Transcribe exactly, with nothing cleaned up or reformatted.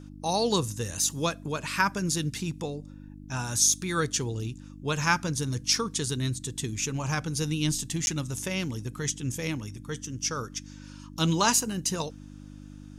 all of this, what, what happens in people uh, spiritually, what happens in the church as an institution, what happens in the institution of the family, the Christian family, the Christian church, unless and until